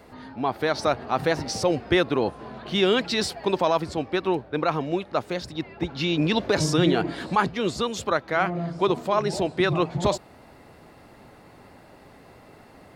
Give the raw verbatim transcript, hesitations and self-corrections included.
Uma festa, a festa de São Pedro, que antes, quando falava em São Pedro, lembrava muito da festa de, de Nilo Peçanha. Mas de uns anos para cá, quando fala em São Pedro, só